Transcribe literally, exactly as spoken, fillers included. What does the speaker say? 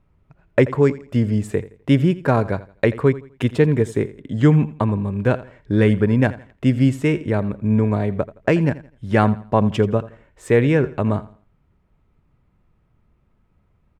ꯑꯩꯈꯣꯏ ꯇꯤ.ꯚꯤ.ꯁꯦ T V ꯀꯥꯒ ꯑꯩꯈꯣꯏ ꯀꯤꯠꯆꯟꯒꯁꯦ ꯌꯨꯝ ꯑꯃꯃꯝꯗ ꯂꯩꯕꯅꯤꯅ ꯇꯤ ꯚꯤꯁꯦ ꯌꯥꯝ ꯅꯨꯡꯉꯥꯏꯕ ꯑꯩꯅ ꯌꯥꯝ ꯄꯥꯝꯖꯕ ꯁꯦꯔꯤꯌꯦꯜ ꯑꯃ